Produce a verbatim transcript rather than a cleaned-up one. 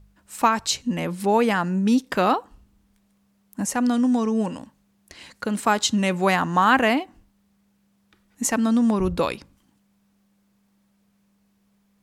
faci nevoia mică, înseamnă numărul unu. Când faci nevoia mare, înseamnă numărul doi.